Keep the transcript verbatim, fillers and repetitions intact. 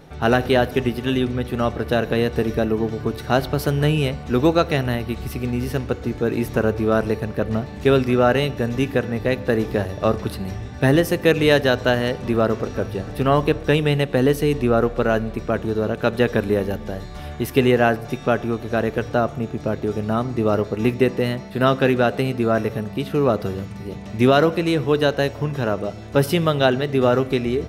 हालांकि आज के डिजिटल युग में चुनाव प्रचार का यह तरीका लोगों को कुछ खास पसंद नहीं है। लोगों का कहना है कि किसी की निजी संपत्ति पर इस तरह दीवार लेखन करना केवल दीवारें गंदी करने का एक तरीका है और कुछ नहीं। पहले से कर लिया जाता है दीवारों पर कब्जा। चुनाव के कई महीने पहले से ही दीवारों पर राजनीतिक पार्टियों द्वारा कब्जा कर लिया जाता है। इसके लिए राजनीतिक पार्टियों के कार्यकर्ता अपनी अपनी पार्टियों के नाम दीवारों पर लिख देते हैं। चुनाव करीब आते ही दीवार लेखन की शुरुआत हो जाती है। दीवारों के लिए हो जाता है खून खराबा। पश्चिम बंगाल में दीवारों के लिए